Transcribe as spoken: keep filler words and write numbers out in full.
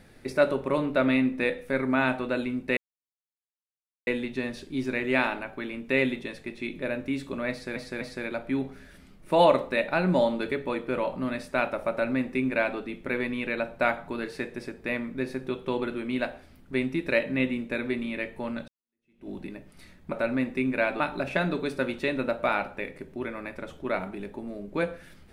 è stato prontamente fermato dall'intelligence israeliana, quell'intelligence che ci garantiscono essere, essere, essere la più forte al mondo e che poi però non è stata fatalmente in grado di prevenire l'attacco del sette ottobre duemilaventitré né di intervenire con sollecitudine, ma talmente in grado. Ma lasciando questa vicenda da parte, che pure non è trascurabile comunque,